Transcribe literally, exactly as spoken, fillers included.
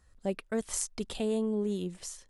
like Earth's decaying leaves.